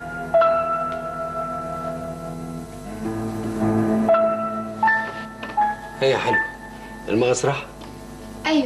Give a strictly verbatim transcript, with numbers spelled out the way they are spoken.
هي حلو المغص راح؟